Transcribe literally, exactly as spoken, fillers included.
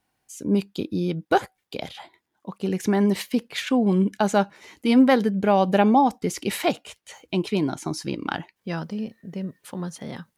mycket i böcker. Och liksom en fiktion, alltså det är en väldigt bra dramatisk effekt, en kvinna som svimmar. Ja, det, det får man säga.